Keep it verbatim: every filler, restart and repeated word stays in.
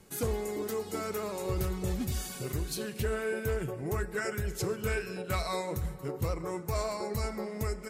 ثور قرارم روزی که وگری تو لیلا پر بالم